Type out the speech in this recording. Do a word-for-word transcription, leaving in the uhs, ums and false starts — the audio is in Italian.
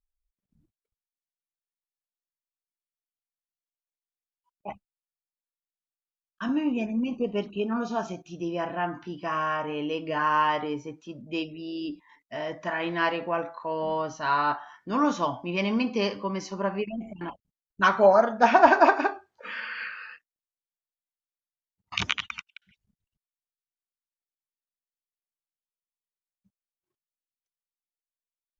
Eh, A me mi viene in mente perché non lo so se ti devi arrampicare, legare, se ti devi eh, trainare qualcosa, non lo so, mi viene in mente come sopravvivenza una, una corda.